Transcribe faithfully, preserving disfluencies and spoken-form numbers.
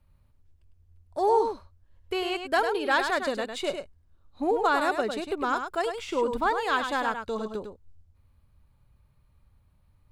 ઓહ, તે એકદમ નિરાશાજનક છે. હું મારા બજેટમાં કંઈક શોધવાની આશા રાખતો હતો.